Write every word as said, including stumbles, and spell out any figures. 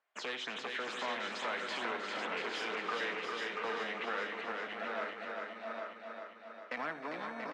Stations, the first song on side two is This is a Great Cobain Craig. Am I wrong?